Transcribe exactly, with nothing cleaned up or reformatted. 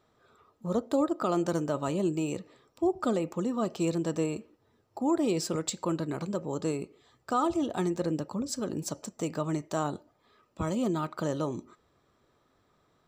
உரத்தோடு கலந்திருந்த வயல் நீர் பூக்களை பொலிவாக்கி இருந்தது. கூடையை சுழற்றி கொண்டு நடந்தபோது காலில் அணிந்திருந்த கொலுசுகளின் சப்தத்தை கவனித்தால் பழைய நாட்களிலும்